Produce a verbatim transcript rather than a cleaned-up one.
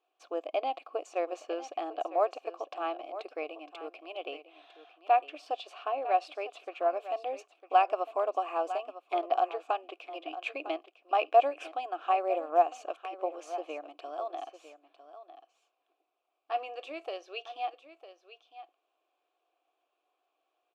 with inadequate services and a more difficult time integrating into a community. Factors such as high arrest rates for drug offenders, lack of affordable housing, and underfunded community treatment might better explain the high rate of arrests of people with severe mental illness. I mean, the truth is, we can't...